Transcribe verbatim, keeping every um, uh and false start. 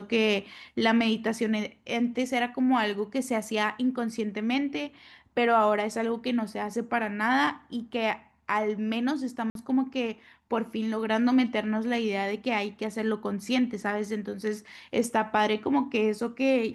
que la meditación e- antes era como algo que se hacía inconscientemente, pero ahora es algo que no se hace para nada y que al menos estamos como que por fin logrando meternos la idea de que hay que hacerlo consciente, ¿sabes? Entonces está padre como que eso que